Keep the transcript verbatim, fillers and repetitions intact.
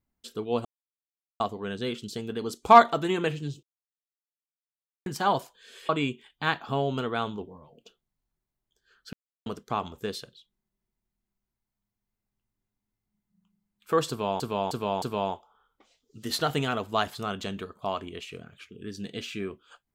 the World Health Organization, saying that it was part of the new administration's health at home and around the world. So what the problem with this is. First of all, first of all, first of all, first of all, this nothing out of life is not a gender equality issue, actually. It is an issue